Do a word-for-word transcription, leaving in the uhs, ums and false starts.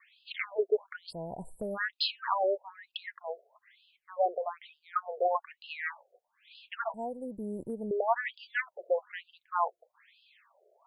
So a four. Hardly be even more